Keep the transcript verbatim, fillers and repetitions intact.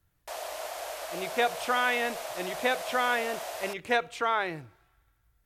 And you kept trying, and you kept trying, and you kept trying.